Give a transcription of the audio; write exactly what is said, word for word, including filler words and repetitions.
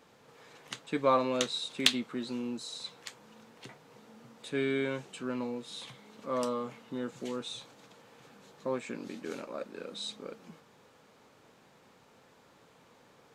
two bottomless, two deep reasons, two Terrenals, uh, Mirror Force. Probably shouldn't be doing it like this, but